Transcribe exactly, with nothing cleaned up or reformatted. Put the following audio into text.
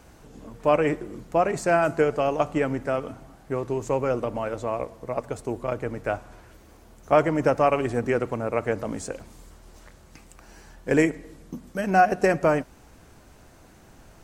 Pari, pari sääntöä tai lakia, mitä joutuu soveltamaan ja saa ratkaistua kaiken, mitä, kaiken, mitä tarvitsee siihen tietokoneen rakentamiseen. Eli mennään eteenpäin.